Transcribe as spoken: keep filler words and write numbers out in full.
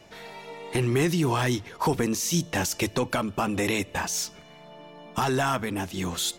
En medio hay jovencitas que tocan panderetas. Alaben a Dios